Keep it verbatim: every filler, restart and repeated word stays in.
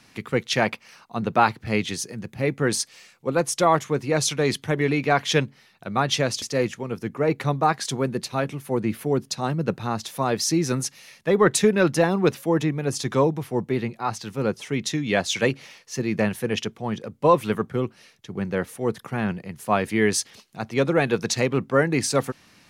A quick check on the back pages in the papers. Well, let's start with yesterday's Premier League action. Manchester staged one of the great comebacks to win the title for the fourth time in the past five seasons. They were two nil down with fourteen minutes to go before beating Aston Villa three two yesterday. City then finished a point above Liverpool to win their fourth crown in five years. At the other end of the table, Burnley suffered